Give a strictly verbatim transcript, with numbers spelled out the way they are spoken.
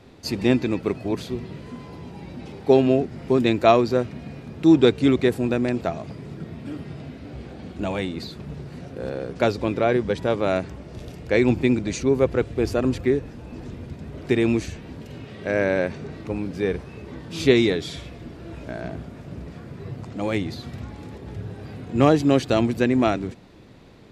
Acidente no percurso, como pondo em causa tudo aquilo que é fundamental. Não é isso. Caso contrário, bastava cair um pingo de chuva para pensarmos que teremos, como dizer, cheias. Não é isso. Nós não estamos desanimados.